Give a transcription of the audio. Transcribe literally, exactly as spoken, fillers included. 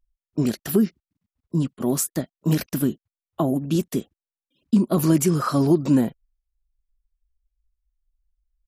Мертвы, не просто мертвы, а убиты. Им овладела холодная,